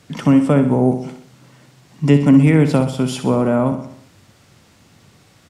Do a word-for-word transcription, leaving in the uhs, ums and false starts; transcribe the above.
twenty-five volt. This one here is also swelled out.